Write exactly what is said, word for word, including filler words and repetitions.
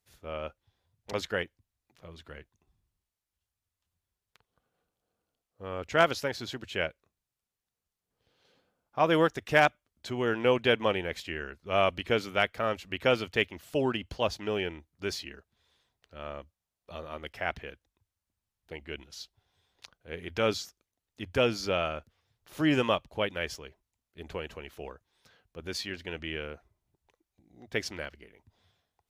Uh, that was great. That was great. Uh, Travis, thanks for the super chat. How they work the cap to where no dead money next year uh, because of that con- because of taking forty plus million this year uh, on, on the cap hit. Thank goodness. It does it does uh, free them up quite nicely in twenty twenty-four, but this year's going to be a take some navigating.